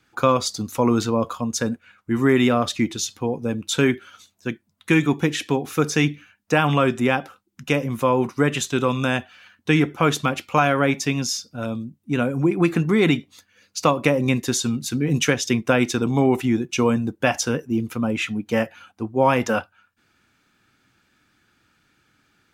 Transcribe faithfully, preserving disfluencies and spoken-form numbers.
podcast and followers of our content, we really ask you to support them too. So Google Pitch Sport Footy, download the app, get involved, registered on there, do your post-match player ratings. Um, you know, we, we can really start getting into some some interesting data. The more of you that join, the better the information we get, the wider